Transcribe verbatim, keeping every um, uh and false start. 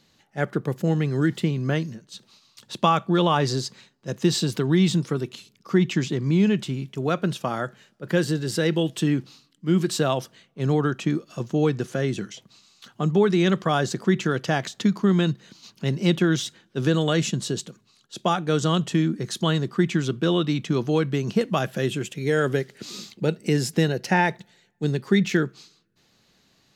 After performing routine maintenance, Spock realizes that this is the reason for the creature's immunity to weapons fire, because it is able to move itself in order to avoid the phasers. On board the Enterprise, the creature attacks two crewmen and enters the ventilation system. Spock goes on to explain the creature's ability to avoid being hit by phasers to Yarrick, but is then attacked when the creature